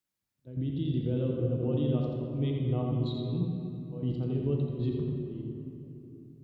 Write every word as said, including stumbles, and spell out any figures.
Diabetes develops when the body does not make enough insulin or is unable to use it properly.